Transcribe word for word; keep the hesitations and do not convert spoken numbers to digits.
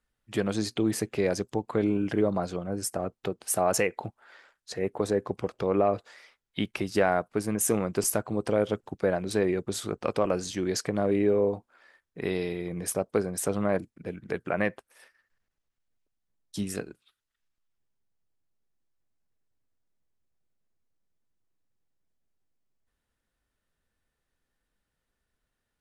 Yo no sé si tú viste que hace poco el río Amazonas estaba, to- estaba seco, seco, seco por todos lados, y que ya pues en este momento está como otra vez recuperándose debido pues a, a todas las lluvias que han habido eh, en esta pues en esta zona del, del, del planeta. Quizá,